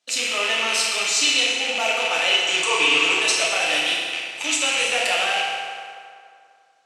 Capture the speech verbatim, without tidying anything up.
Sin problemas consiguen un barco para él y Kobe logró escapar de allí justo antes de acabar